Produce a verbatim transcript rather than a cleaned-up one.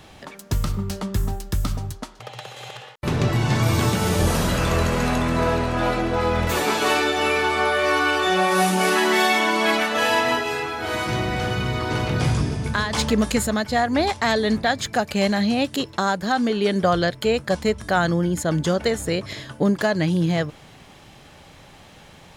आज के मुख्य समाचार में एलन टच का कहना है कि आधा मिलियन डॉलर के कथित कानूनी समझौते से उनका नहीं है